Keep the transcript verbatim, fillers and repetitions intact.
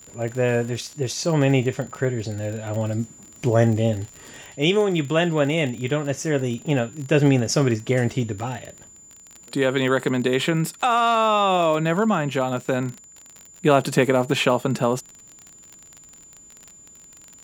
Like the there's there's so many different critters in there that I want to blend in. And even when you blend one in, you don't necessarily, you know, it doesn't mean that somebody's guaranteed to buy it. Do you have any recommendations? Oh, never mind, Jonathan. You'll have to take it off the shelf and tell us.